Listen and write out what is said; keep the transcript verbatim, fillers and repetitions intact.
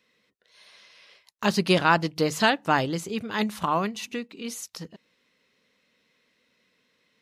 Also gerade deshalb, weil es eben ein Frauenstück ist,